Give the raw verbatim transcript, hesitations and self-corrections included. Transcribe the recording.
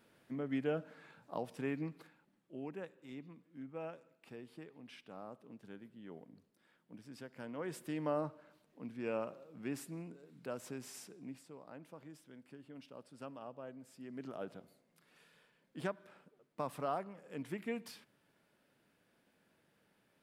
immer wieder auftreten, oder eben über Kirche und Staat und Religion. Und es ist ja kein neues Thema und wir wissen, dass es nicht so einfach ist, wenn Kirche und Staat zusammenarbeiten, siehe Mittelalter. Ich habe ein paar Fragen entwickelt.